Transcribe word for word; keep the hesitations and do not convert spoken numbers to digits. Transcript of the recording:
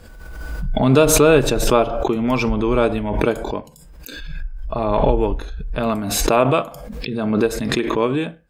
Onda sljedeća stvar koju možemo da uradimo preko a, ovog Element taba, idemo desni klik ovdje